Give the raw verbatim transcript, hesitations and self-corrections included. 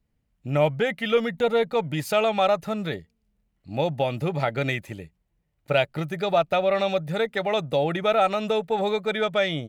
ନବେ କିଲୋମିଟରର ଏକ ବିଶାଳ ମାରାଥନ୍‌ରେ ମୋ ବନ୍ଧୁ ଭାଗ ନେଇଥିଲେ, ପ୍ରାକୃତିକ ବାତାବରଣ ମଧ୍ୟରେ କେବଳ ଦୌଡ଼ିବାର ଆନନ୍ଦ ଉପଭୋଗ କରିବା ପାଇଁ।